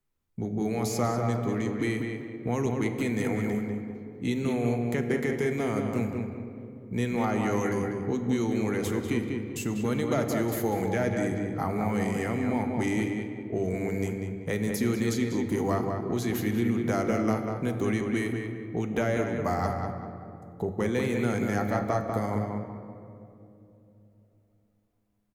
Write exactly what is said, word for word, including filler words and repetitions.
Gbogbo wọn sá nítorí pé wọ́n rò pé kìnìún ni. Inú kẹ́tẹ́kẹ́tẹ́ náà dùn. Nínú ayọ̀ rẹ̀, ó gbé ohùn rẹ̀ sókè. Ṣùgbọ́n nígbà tí ó fọhùn jáde, àwọn èèyàn mọ̀ pé òun ni ẹni tí ó ní sì gòkè wá, ó sì fi lílù dá lọ́lá nítorí pé ó dá ẹ̀rù bà á. Kò pẹ́ lẹ́yìn náà ni akátá kan